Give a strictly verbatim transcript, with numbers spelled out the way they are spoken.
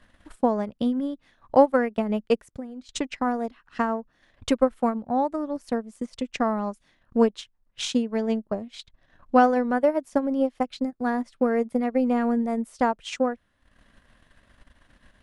and Amy over again explained to Charlotte how to perform all the little services to Charles, which she relinquished. While her mother had so many affectionate last words and every now and then stopped short